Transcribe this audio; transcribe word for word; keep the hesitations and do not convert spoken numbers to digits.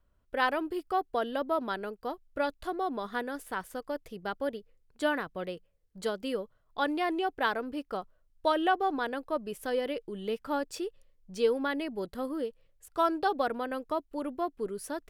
ପ୍ରାରମ୍ଭିକ ପଲ୍ଲବମାନଙ୍କ ପ୍ରଥମ ମହାନ ଶାସକ ଥିବା ପରି ଜଣାପଡ଼େ, ଯଦିଓ ଅନ୍ୟାନ୍ୟ ପ୍ରାରମ୍ଭିକ ପଲ୍ଲବମାନଙ୍କ ବିଷୟରେ ଉଲ୍ଲେଖ ଅଛି, ଯେଉଁମାନେ ବୋଧହୁଏ ସ୍କନ୍ଦବର୍ମନଙ୍କ ପୂର୍ବପୁରୁଷ